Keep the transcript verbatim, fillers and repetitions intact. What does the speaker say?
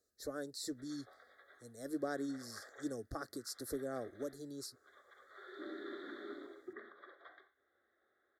trying to be in everybody's, you know, pockets to figure out what he needs.